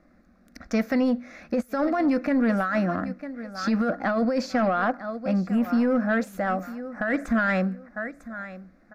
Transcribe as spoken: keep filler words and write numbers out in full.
Tiffany is someone you can rely on. She will always show up and give you herself, her time, her time.